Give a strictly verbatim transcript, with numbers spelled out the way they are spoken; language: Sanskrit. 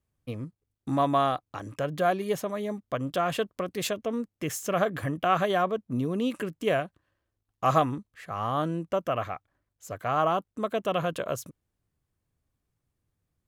किम्? मम अन्तर्जालीयसमयं पञ्चाशत् प्रतिशतं तिस्रः घण्टाः यावत् न्यूनीकृत्य अहं शान्ततरः, सकारात्मकतरः च अस्मि।